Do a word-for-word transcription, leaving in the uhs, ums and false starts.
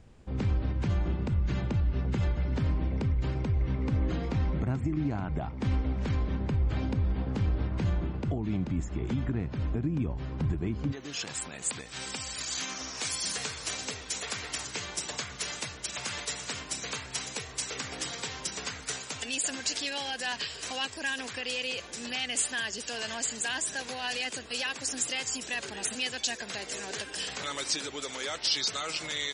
Brazilijada. Olimpijske igre Rio dve hiljade šesnaeste. Nisam očekivala da ovako rano u karijeri mene snađe to da nosim zastavu, ali eto, jako sam srećna i prepuna sam. Jedva čekam taj trenutak. Nama je cilj da budemo jači i snažni.